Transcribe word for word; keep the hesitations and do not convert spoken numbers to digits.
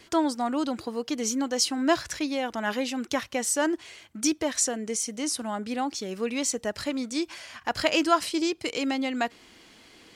intenses dans l'Aude ont provoqué des inondations meurtrières dans la région de Carcassonne. Dix personnes décédées selon un bilan qui a évolué cet après-midi. Après Édouard Philippe, Emmanuel Macron.